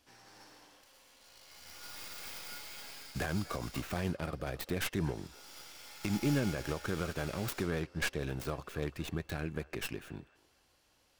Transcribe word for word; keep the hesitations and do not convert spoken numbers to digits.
Dann kommt die Feinarbeit der Stimmung. Im Innern der Glocke wird an ausgewählten Stellen sorgfältig Metall weggeschliffen.